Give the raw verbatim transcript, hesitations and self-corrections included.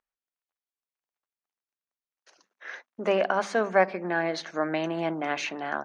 They also recognized Romanian nationality.